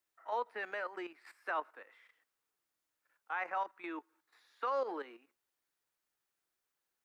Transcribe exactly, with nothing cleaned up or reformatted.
ultimately selfish. I help you solely